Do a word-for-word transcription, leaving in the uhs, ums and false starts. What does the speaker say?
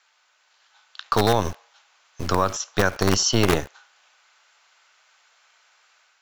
Клон, двадцать пятая серия.